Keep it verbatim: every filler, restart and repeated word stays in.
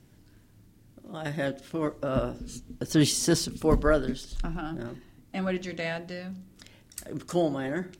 I had four, uh, three sisters, four brothers. Uh-huh. Yeah. And what did your dad do? A coal miner.